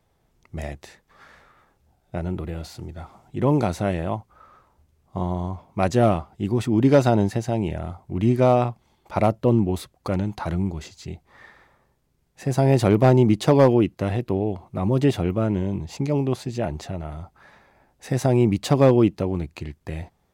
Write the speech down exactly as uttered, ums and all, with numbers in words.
Mad라는 노래였습니다. 이런 가사예요. 어, 맞아. 이곳이 우리가 사는 세상이야. 우리가 바랐던 모습과는 다른 곳이지. 세상의 절반이 미쳐가고 있다 해도 나머지 절반은 신경도 쓰지 않잖아. 세상이 미쳐가고 있다고 느낄 때